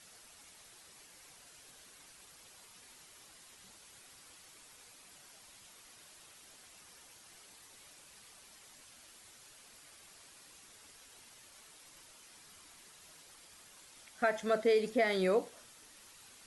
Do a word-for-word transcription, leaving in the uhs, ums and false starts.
Kaçma tehliken yok.